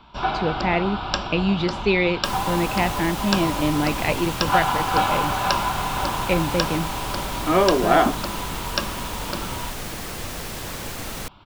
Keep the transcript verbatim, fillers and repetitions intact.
to a patty, and you just sear it in a cast iron pan, and like I eat it for breakfast with eggs and bacon. Oh wow.